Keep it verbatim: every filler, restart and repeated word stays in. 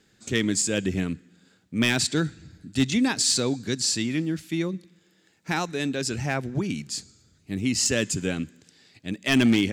came and said to him, "Master, did you not sow good seed in your field? How then does it have weeds?" And he said to them, "An enemy